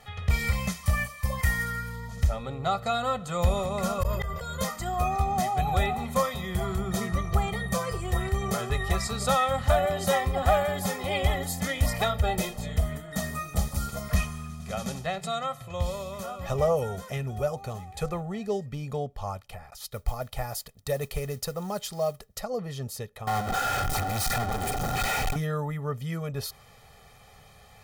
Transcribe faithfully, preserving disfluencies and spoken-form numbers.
Come and knock on our door. Knock on our door. We've been waiting for you. We've been waiting for you. Where the kisses are hers and hers, and here's three's company too. Come and dance on our floor. Hello and welcome to the Regal Beagle Podcast, a podcast dedicated to the much-loved television sitcom Three's Company. Here we review and discuss